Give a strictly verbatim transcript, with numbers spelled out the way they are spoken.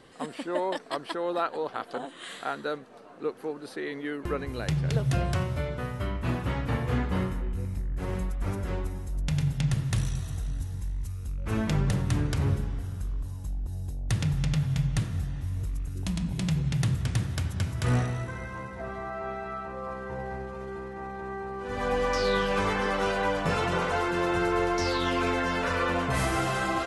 I'm sure, I'm sure that will happen, and um, look forward to seeing you running later. Lovely.